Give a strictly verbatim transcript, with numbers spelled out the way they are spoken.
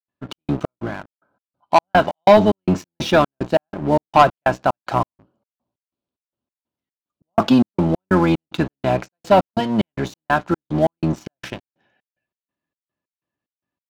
program. I'll have all the links in the show notes at whoa podcast dot com. Walking from one arena to the next, I saw Clinton Anderson after his morning session.